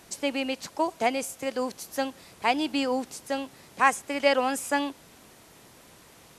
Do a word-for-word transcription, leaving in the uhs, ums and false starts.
Чи би мэдхгүй таны сэтгэл өвдсөн, таны бие өвдсөн, та сэтгэлээр унсан